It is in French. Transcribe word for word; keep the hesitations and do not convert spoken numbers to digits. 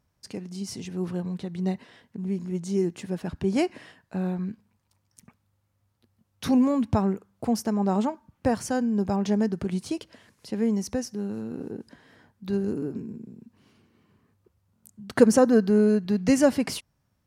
Ce qu'elle dit, c'est « je vais ouvrir mon cabinet », lui lui dit « tu vas faire payer euh, ». Tout le monde parle constamment d'argent, personne ne parle jamais de politique. Il y avait une espèce de... de comme ça, de, de, de désaffection